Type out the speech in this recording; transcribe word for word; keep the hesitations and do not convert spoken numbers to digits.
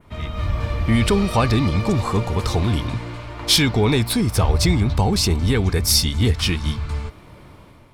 与中华人民共和国同龄，是国内最早经营保险业务的企业之一。